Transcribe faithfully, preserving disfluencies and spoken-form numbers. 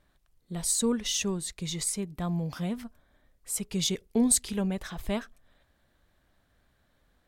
La seule chose que je sais dans mon rêve, c'est que j'ai onze kilomètres à faire